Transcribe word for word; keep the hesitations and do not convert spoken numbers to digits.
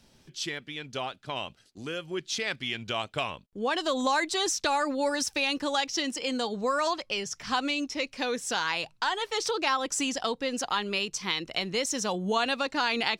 champion dot com. live with champion dot com. One of the largest Star Wars fan collections in the world is coming to Kosai. Unofficial Galaxies opens on May tenth, and this is a one-of-a-kind